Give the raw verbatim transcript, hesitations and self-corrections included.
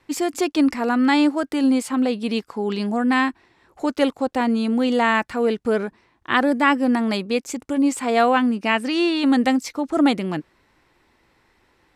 बिसोर check in खालामनाय ह'टेलनि सामलायगिरिखौ लिंहरना ह'टेल खथानि मैला थावेलफोर आरो दागो नांनाय बेडशीटफोरनि सायाव आंनि गाज्रि मोन्दांथिखौ फोरमायदोंमोन।